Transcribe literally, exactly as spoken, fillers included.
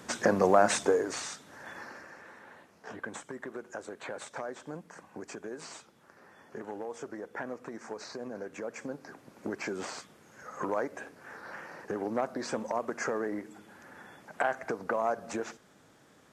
in the last days. You can speak of it as a chastisement, which it is. It will also be a penalty for sin and a judgment, which is right. It will not be some arbitrary act of God just